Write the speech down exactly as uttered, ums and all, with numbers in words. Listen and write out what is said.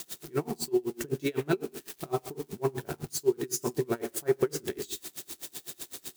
you know, so twenty milliliters uh, to one gram, so it is something like five percentage.